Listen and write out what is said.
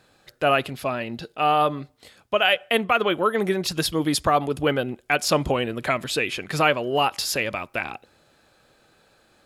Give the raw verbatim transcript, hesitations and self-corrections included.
that I can find. Um, but I, and by the way, we're going to get into this movie's problem with women at some point in the conversation, because I have a lot to say about that.